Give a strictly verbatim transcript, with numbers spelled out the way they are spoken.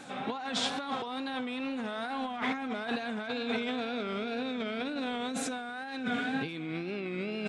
وأشفقن منها وحملها الإنسان